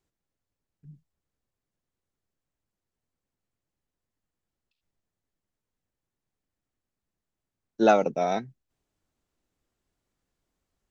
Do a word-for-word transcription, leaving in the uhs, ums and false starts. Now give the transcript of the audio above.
La verdad,